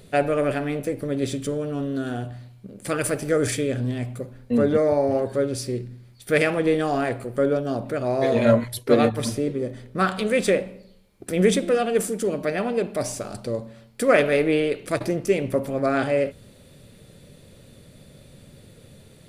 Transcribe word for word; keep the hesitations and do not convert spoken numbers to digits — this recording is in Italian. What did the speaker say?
sarebbero veramente, come dici tu, non eh, fare fatica a uscirne, ecco, quello, quello sì. Speriamo di no, ecco, quello no, però, speriamo, però speriamo. È possibile. Ma invece, invece di parlare del futuro, parliamo del passato. Tu avevi fatto in tempo a provare